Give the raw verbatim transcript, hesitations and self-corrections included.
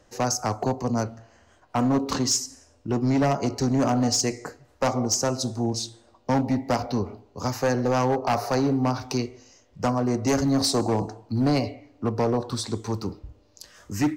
face à Copenhague. En Autriche, le Milan est tenu en échec par le Salzbourg, un but partout. Raphaël Leao a failli marquer dans les dernières secondes, mais le ballon touche le poteau. Victoire